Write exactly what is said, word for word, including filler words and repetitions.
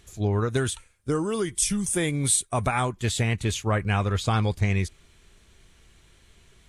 Florida. There's there are really two things about DeSantis right now that are simultaneous.